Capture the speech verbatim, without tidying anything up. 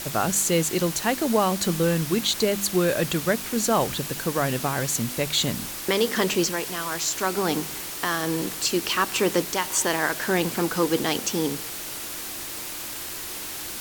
of us says it'll take a while to learn which deaths were a direct result of the coronavirus infection. Many countries right now are struggling um, to capture the deaths that are occurring from COVID nineteen.